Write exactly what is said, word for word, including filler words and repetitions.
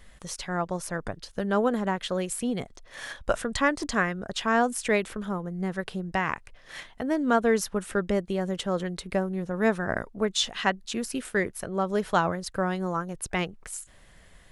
this terrible serpent, though no one had actually seen it. But from time to time, a child strayed from home and never came back. And then mothers would forbid the other children to go near the river, which had juicy fruits and lovely flowers growing along its banks.